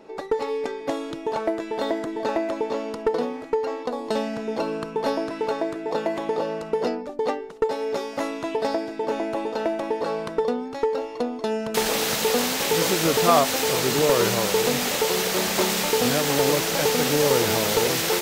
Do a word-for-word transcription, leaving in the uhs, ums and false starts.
This is the top of the glory hole. And then we'll look at the glory hole.